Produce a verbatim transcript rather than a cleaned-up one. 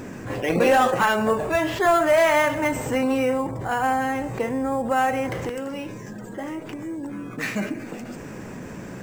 Well, I'm officially missing you. I ain't got nobody to be like you.